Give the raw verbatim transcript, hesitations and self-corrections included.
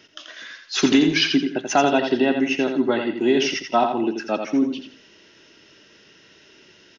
Zudem schrieb er zahlreiche Lehrbücher über hebräische Sprache und Literatur, die